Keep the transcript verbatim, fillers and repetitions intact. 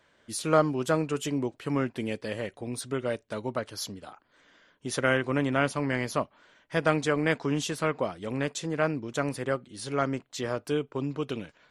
이슬람 무장조직 목표물 등에 대해 공습을 가했다고 밝혔습니다. 이스라엘군은 이날 성명에서 해당 지역 내 군시설과 영내 친일한 무장세력 이슬라믹 지하드 본부 등을